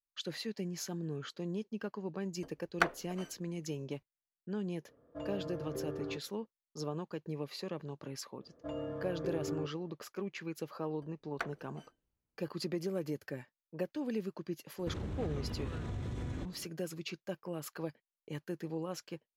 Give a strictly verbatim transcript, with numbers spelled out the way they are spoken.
что все это не со мной, что нет никакого бандита, который тянет с меня деньги. Но нет, каждое двадцатое число звонок от него все равно происходит. Каждый раз мой желудок скручивается в холодный плотный комок. «Как у тебя дела, детка? Готовы ли вы купить флешку полностью?» Он всегда звучит так ласково, и от этой его ласки